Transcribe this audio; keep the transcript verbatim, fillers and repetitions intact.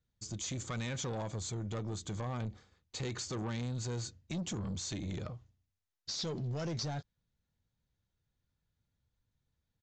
The Chief Financial Officer, Douglas Devine, takes the reins as interim C E O. So what exactly?